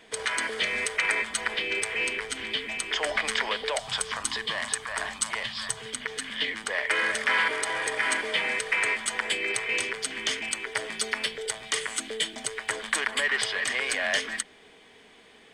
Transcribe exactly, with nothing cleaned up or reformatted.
Talking to a doctor from Tibet. Yes, you bet. Good medicine he had.